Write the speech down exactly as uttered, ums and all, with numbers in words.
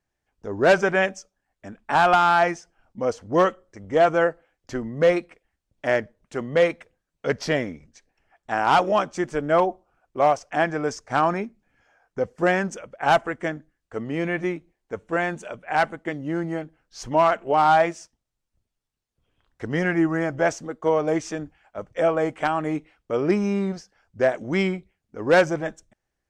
The residents and allies must work together to make and to make a change. And I want you to know, Los Angeles County, the Friends of African Community, the Friends of African Union, Smart Wise, Community Reinvestment Coalition of L A County believes that we, the residents